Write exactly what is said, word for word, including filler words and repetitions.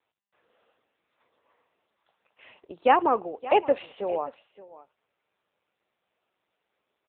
Я могу, Я это, могу все. это все.